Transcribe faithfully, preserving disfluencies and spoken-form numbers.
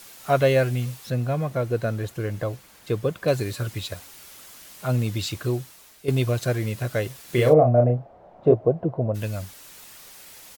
आदायारनि जोंगा-मागा गोदान रेस्टुरेन्टआव जोबोद गाज्रि सार्भिसआ। आंनि बिसिखौ एनिभार्सारिनि थाखाय बेयाव लांनानै जोबोद दुखु मोनदों आं।